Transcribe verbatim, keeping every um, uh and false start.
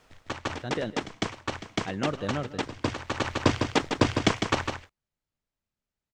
Bastante al, al norte, al norte.